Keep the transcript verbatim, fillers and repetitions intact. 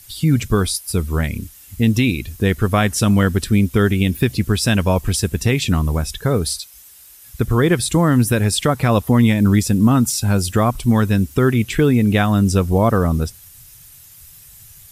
huge bursts of rain. Indeed, they provide somewhere between thirty and fifty percent of all precipitation on the West Coast. The parade of storms that has struck California in recent months has dropped more than thirty trillion gallons of water on the